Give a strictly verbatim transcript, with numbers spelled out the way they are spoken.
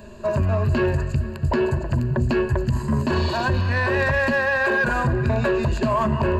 I get a vision.